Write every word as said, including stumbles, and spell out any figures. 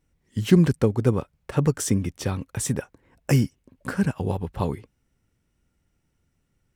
ꯌꯨꯝꯗ ꯇꯧꯒꯗꯕ ꯊꯕꯛꯁꯤꯡꯒꯤ ꯆꯥꯡ ꯑꯁꯤꯗ ꯑꯩ ꯈꯔ ꯑꯋꯥꯕ ꯐꯥꯎꯏ꯫